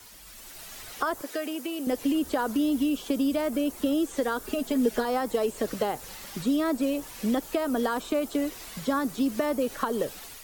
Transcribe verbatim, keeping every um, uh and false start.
हथकड़ी दी नकली चाबियें गी शरीरै दे केईं सराखें च लुकाया जाई सकदा ऐ, जि'यां जे नक्कै मलाशय च जां जीबै दे ख'ल्ल।